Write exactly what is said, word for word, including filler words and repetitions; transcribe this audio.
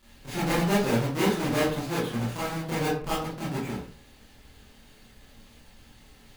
Seconde data reduce the data sets from the final product pattern indicator.